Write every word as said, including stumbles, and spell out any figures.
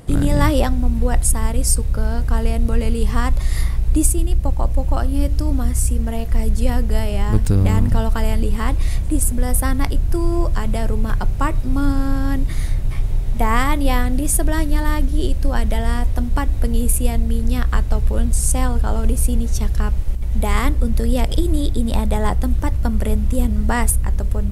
Inilah yang membuat Sari suka. Kalian boleh lihat di sini pokok-pokoknya itu masih mereka jaga ya. Betul. Dan kalau kalian lihat di sebelah sana itu ada rumah apartemen. Dan yang di sebelahnya lagi itu adalah tempat pengisian minyak ataupun sel kalau di sini cakap. Dan untuk yang ini, ini adalah tempat pemberhentian bus ataupun